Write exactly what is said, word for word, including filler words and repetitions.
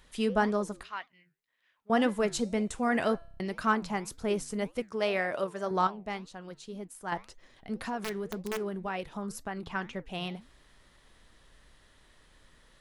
few bundles of cotton, one of which had been torn open and the contents placed in a thick layer over the long bench on which he had slept, and covered with a blue and white homespun counterpane.